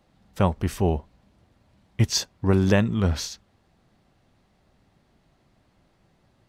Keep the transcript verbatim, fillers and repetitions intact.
felt before. It's relentless.